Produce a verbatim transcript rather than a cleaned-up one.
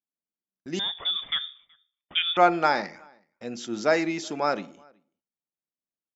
Imran Nair and Suzairi Sumari.